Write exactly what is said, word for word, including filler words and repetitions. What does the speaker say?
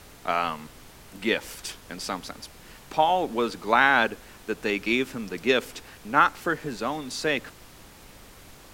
um, gift in some sense. Paul was glad that they gave him the gift, not for his own sake,